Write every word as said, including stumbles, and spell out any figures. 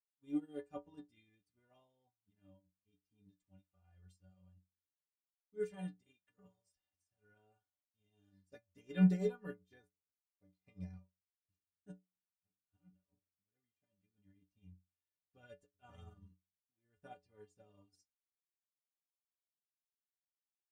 we were a couple of dudes. We were all, you know, eighteen to twenty-five or so, and we were trying to date girls, et cetera. And like date them, date them, or just like hang out. I don't know, whatever you're trying to do when you're eighteen. But um, we were thought to ourselves,